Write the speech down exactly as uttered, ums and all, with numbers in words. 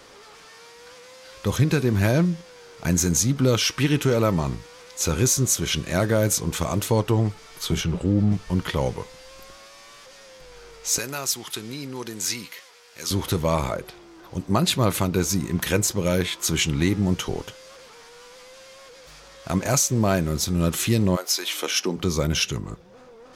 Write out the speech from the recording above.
Doch hinter dem Helm ein sensibler, spiritueller Mann, zerrissen zwischen Ehrgeiz und Verantwortung, zwischen Ruhm und Glaube. Senna suchte nie nur den Sieg, er suchte Wahrheit. Und manchmal fand er sie im Grenzbereich zwischen Leben und Tod. Am ersten Mai neunzehnhundertvierundneunzig verstummte seine Stimme.